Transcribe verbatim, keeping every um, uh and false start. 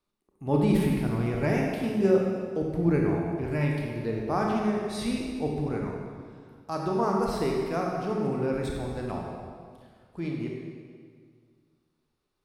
Modificano il ranking oppure no? Il ranking delle pagine sì oppure no? A domanda secca John Mueller risponde no. Quindi